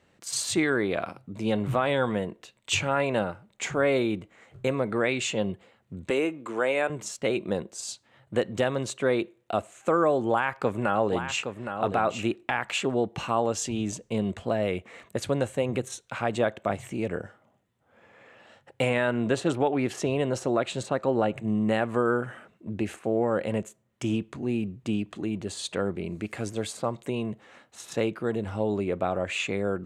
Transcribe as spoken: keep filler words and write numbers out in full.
Syria, the environment, China, trade, immigration, big, grand statements that demonstrate a thorough lack of knowledge, lack of knowledge about the actual policies in play. It's when the thing gets hijacked by theater. And this is what we've seen in this election cycle like never before, and it's deeply, deeply disturbing because there's something sacred and holy about our shared